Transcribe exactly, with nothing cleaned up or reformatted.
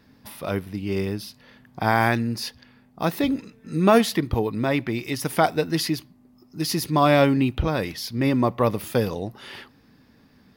over the years. And I think most important maybe is the fact that this is this is my only place. Me and my brother Phil,